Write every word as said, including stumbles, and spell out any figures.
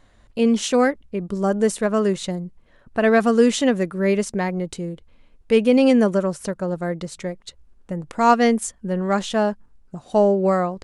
In short, a bloodless revolution, but a revolution of the greatest magnitude, beginning in the little circle of our district, then the province, then Russia, the whole world.